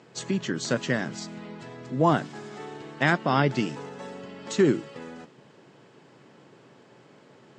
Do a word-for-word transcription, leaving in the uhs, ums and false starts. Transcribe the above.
Features such as one. App I D. two.